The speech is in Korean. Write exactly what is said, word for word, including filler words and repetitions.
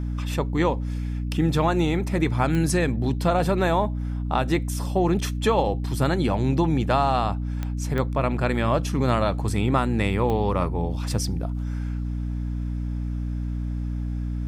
하셨고요. 김정아님, 테디 밤새 무탈하셨나요? 아직 서울은 춥죠? 부산은 영도입니다. 새벽바람 가르며 출근하라 고생이 많네요 라고 하셨습니다.